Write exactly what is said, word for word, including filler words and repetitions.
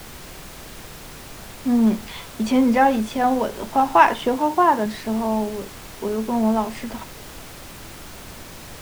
嗯，以前你知道以前我画画学画画的时候，我我又跟我老师讨